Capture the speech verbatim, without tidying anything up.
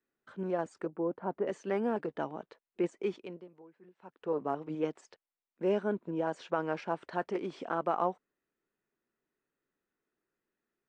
Nias Geburt hatte es länger gedauert, bis ich in dem Wohlfühlfaktor war wie jetzt. Während Nias Schwangerschaft hatte ich aber auch